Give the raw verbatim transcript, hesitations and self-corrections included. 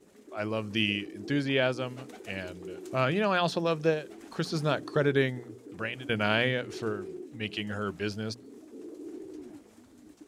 I love the enthusiasm, and uh, you know, I also love that Chris is not crediting Brandon and I for making her business